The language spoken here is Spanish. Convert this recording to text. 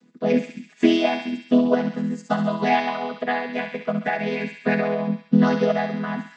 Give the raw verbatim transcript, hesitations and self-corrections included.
Pues sí, así estuvo. Entonces cuando vea la otra ya te contaré. Espero no llorar más.